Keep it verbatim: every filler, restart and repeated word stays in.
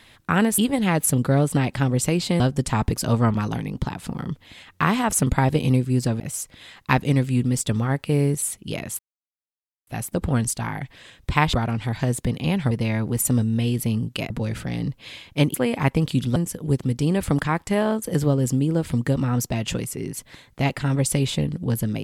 Honestly, even had some girls' night conversation of the topics over on my learning platform. I have some private interviews of this. I've interviewed Mister Marcus. Yes, that's the porn star. Passion brought on her husband and her there with some amazing get boyfriend. And I think you'd learn with Medina from Cocktails as well as Mila from Good Moms Bad Choices. That conversation was amazing.